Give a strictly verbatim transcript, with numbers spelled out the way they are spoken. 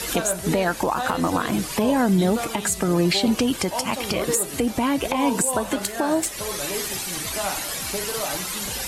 It's their guac on the line. They are milk expiration date detectives. They bag eggs like the twelve...